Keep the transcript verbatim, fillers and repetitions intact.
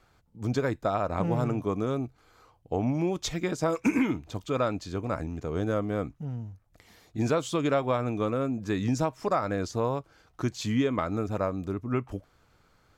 문제가 있다라고 음. 하는 거는 업무 체계상 적절한 지적은 아닙니다. 왜냐하면 음. 인사수석이라고 하는 거는 이제 인사풀 안에서 그 지위에 맞는 사람들을 복